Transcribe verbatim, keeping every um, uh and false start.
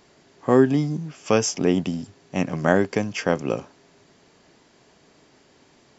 Hurley First Lady and American Traveller